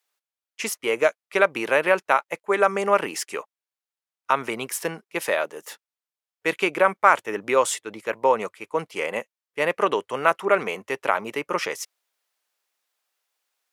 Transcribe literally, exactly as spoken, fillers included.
Ci spiega che la birra in realtà è quella meno a rischio, am wenigsten gefährdet, perché gran parte del biossido di carbonio che contiene viene prodotto naturalmente tramite i processi